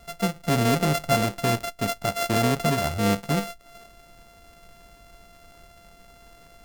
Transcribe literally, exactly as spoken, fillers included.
und die Lebensqualität des Patienten erhöhen.